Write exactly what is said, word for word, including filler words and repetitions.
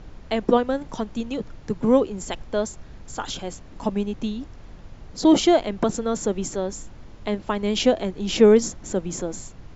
employment continued to grow in sectors such as community, social and personal services, and financial and insurance services.